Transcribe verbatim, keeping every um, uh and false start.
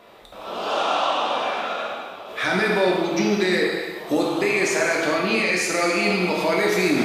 همه با وجود حده سرطانی اسرائیل مخالفیم